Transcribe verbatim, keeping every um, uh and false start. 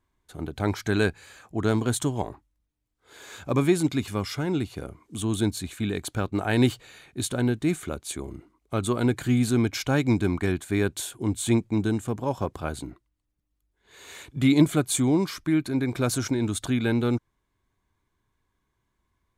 an der Tankstelle oder im Restaurant. Aber wesentlich wahrscheinlicher, so sind sich viele Experten einig, ist eine Deflation, also eine Krise mit steigendem Geldwert und sinkenden Verbraucherpreisen. Die Inflation spielt in den klassischen Industrieländern